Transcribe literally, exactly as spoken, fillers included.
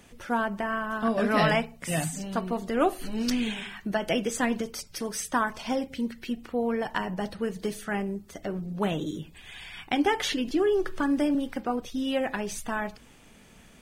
Prada, oh, okay. Rolex, yeah. mm. top of the roof. Mm. But I decided to start helping people, uh, but with different uh, way. And actually, during pandemic, about a year, I started